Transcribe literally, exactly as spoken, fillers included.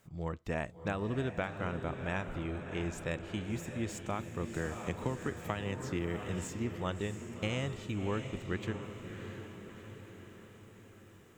more debt. Now, a little bit of background about Matthew is that he used to be a stockbroker and corporate financier in the city of London, and he worked with Richard